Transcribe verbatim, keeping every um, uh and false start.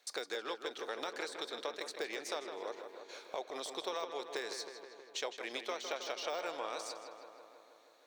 deloc, pentru că n-a crescut în toată experiența lor, au cunoscut-o la botez și au primit-o așa și așa a rămas,